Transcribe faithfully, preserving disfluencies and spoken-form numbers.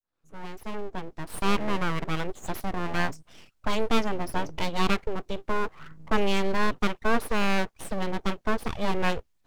Eso intento hacerlo, la verdad, empecé a hacer unas cuentas donde estás, ella era como tipo comiendo tal cosa, subiendo tal cosa, y además